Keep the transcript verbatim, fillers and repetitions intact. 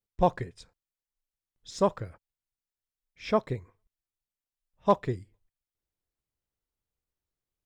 pocket, soccer, shocking, hockey.